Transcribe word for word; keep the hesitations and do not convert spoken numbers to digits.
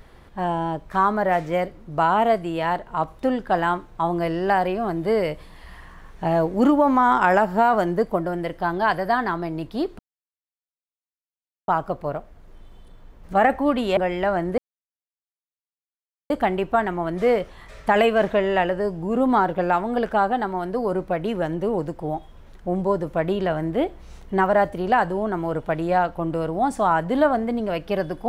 காமராஜர், பாரதியார், அப்துல் கலாம் அவங்க எல்லாரையும் வந்து உருவமாக அழகாக வந்து கொண்டு வந்திருக்காங்க. அதை தான் நாம் இன்றைக்கி பார்க்க போகிறோம். வரக்கூடியங்களில் வந்து கண்டிப்பாக நம்ம வந்து தலைவர்கள் அல்லது குருமார்கள் அவங்களுக்காக நம்ம வந்து ஒரு படி வந்து ஒதுக்குவோம். ஒம்பது படியில் வந்து நவராத்திரியில் அதுவும் நம்ம ஒரு படியாக கொண்டு வருவோம். ஸோ அதில் வந்து நீங்கள் வைக்கிறதுக்கும்